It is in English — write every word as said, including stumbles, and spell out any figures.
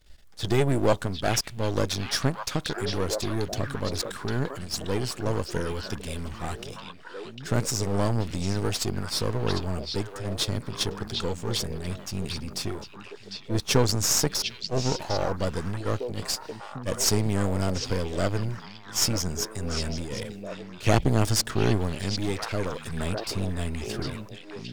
Today we welcome basketball legend Trent Tucker into our studio to talk about his career and his latest love affair with the game of hockey. Trent is an alum of the University of Minnesota, where he won a Big Ten championship with the Gophers in nineteen eighty-two. He was chosen sixth overall by the New York Knicks that same year and went on to play eleven seasons in the N B A. Capping off his career, he won an N B A title in nineteen ninety-three.